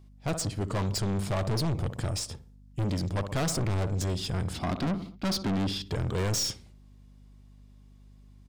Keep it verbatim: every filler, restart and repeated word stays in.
Herzlich willkommen zum Vater-Sohn-Podcast. In diesem Podcast unterhalten sich ein Vater, das bin ich, der Andreas,